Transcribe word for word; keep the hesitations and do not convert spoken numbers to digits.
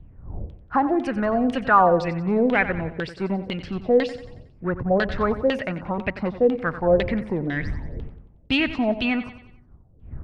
Hundreds of millions of dollars in new revenue for students and teachers, with more choices and competition for Florida consumers. Be a champion.